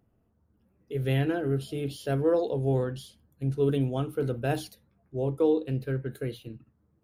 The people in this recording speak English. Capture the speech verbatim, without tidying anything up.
Ivana received several awards, including one for the Best Vocal Interpretation.